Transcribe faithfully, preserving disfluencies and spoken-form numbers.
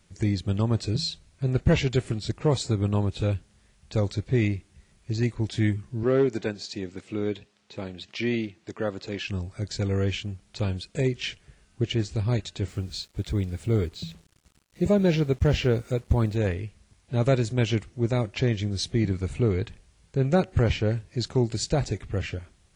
these manometers, and the pressure difference across the manometer, delta P, is equal to rho, the density of the fluid, times g, the gravitational acceleration, times h, which is the height difference between the fluids. If I measure the pressure at point A, now that is measured without changing the speed of the fluid, then that pressure is called the static pressure.